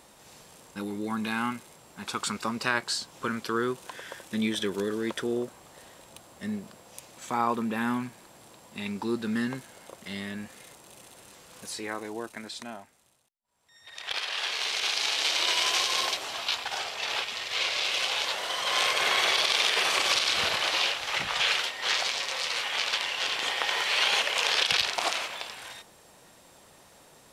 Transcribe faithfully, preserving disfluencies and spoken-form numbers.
that were worn down. I took some thumbtacks, put them through, then used a rotary tool and filed them down and glued them in, and let's see how they work in the snow.